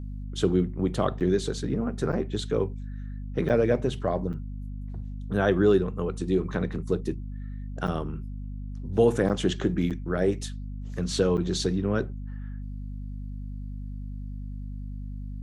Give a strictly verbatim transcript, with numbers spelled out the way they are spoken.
So we we talked through this. I said, you know what, tonight, just go, hey, God, I got this problem, and I really don't know what to do. I'm kind of conflicted. Um, both answers could be right. And so we just said, you know what,